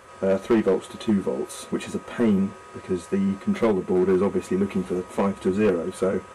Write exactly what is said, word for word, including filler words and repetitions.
uh, three volts to two volts, which is a pain because the controller board is obviously looking for the five to zero, so